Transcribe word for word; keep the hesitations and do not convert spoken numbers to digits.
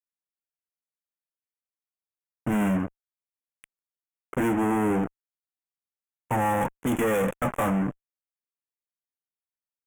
음, 그리고, 어, 이게 약간,